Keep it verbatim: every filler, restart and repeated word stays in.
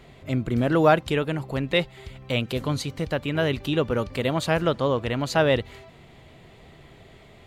En primer lugar, quiero que nos cuentes en qué consiste esta tienda del kilo, pero queremos saberlo todo, queremos saber